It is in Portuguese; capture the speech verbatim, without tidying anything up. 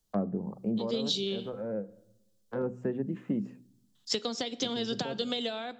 Embora Entendi. Ela, ela, ela seja difícil. Você consegue ter um resultado melhor